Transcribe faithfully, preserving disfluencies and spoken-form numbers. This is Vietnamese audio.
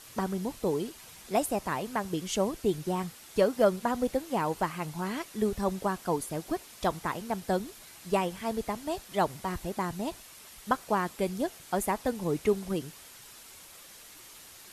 ba mươi mốt tuổi, lái xe tải mang biển số Tiền Giang, chở gần ba mươi tấn gạo và hàng hóa lưu thông qua cầu Xẻo Quýt trọng tải năm tấn, dài hai mươi tám mét, rộng ba phẩy ba mét, bắc qua kênh Nhất ở xã Tân Hội Trung, huyện